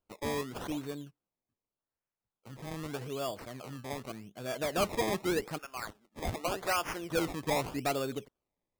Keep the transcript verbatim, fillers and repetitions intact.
early in the season. I'm trying to remember who else. I'm, I'm blanking. That, that, that's the only three that come to mind. Lane Johnson, Jason Frosty, by the way, we get